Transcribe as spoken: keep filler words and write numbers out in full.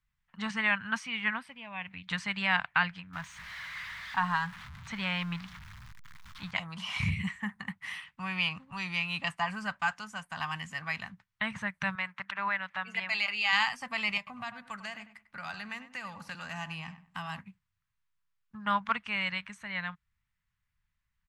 Yo sería, no sé, yo no sería Barbie, yo sería alguien más. Ajá. Sería Emily. Y ya. Emily. Muy bien, muy bien. Y gastar sus zapatos hasta el amanecer bailando. Exactamente, pero bueno, ¿Y también. se pelearía, se pelearía con Barbie por Derek, probablemente, o se lo dejaría a Barbie? No, porque Derek estaría enamorado.